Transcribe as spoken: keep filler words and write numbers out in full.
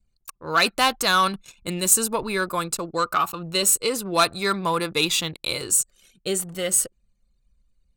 Write that down, and this is what we are going to work off of. This is what your motivation is. Is this